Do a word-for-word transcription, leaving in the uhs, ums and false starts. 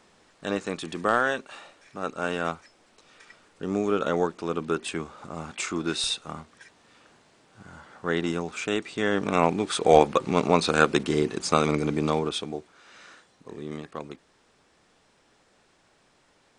anything to debar it, but I uh, removed it. I worked a little bit to uh, through this uh, uh, radial shape here. Now, it looks odd, but once I have the gate, it's not even going to be noticeable. Believe me, probably